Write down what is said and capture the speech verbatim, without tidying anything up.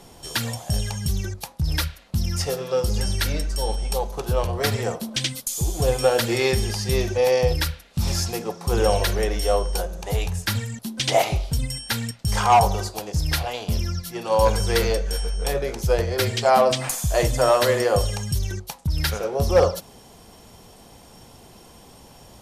Tell us, just get it to him. He gonna put it on the radio. So we went and I did the shit, man. This nigga put it on the radio the next day. Called us when it's playing. You know what I'm saying? That nigga say, that nigga called us, hey, turn on the radio. I said, what's up?